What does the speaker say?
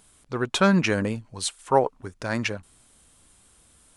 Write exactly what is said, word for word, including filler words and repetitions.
The return journey was fraught with danger.